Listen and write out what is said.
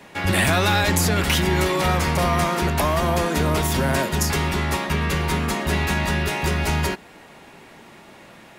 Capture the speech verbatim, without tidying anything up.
And hell, I took you up on all your threats.